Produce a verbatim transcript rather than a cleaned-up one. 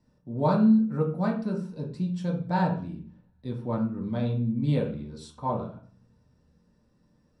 One requiteth a teacher badly, if one remain merely a scholar.